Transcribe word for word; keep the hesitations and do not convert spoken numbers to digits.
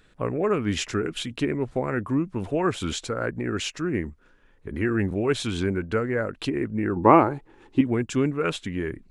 On one of these trips, he came upon a group of horses tied near a stream, and hearing voices in a dugout cave nearby, he went to investigate.